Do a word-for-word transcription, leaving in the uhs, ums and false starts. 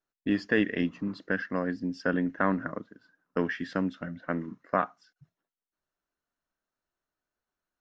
The estate agent specialised in selling townhouses, though she sometimes handled flats.